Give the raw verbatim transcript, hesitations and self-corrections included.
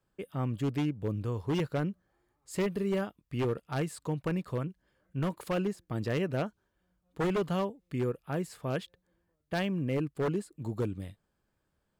ᱟᱢ ᱡᱩᱫᱤ ᱵᱚᱱᱫᱚ ᱦᱩᱭ ᱟᱠᱟᱱ ᱥᱮᱰ ᱨᱮᱭᱟᱜ ᱯᱤᱭᱳᱨ ᱟᱭᱤᱥ ᱠᱳᱢᱯᱟᱱᱤ ᱠᱷᱚᱱ ᱱᱚᱠᱷ ᱯᱟᱹᱞᱤᱥ ᱯᱟᱸᱡᱟᱭ ᱮᱫᱟ, ᱯᱳᱭᱞᱳ ᱫᱷᱟᱣ ᱯᱤᱭᱳᱨ ᱟᱭᱤᱥ ᱯᱷᱟᱨᱥᱴ ᱴᱟᱭᱤᱢ ᱱᱮᱞ ᱯᱚᱞᱤᱥ ᱜᱩᱜᱚᱞ ᱢᱮ ᱾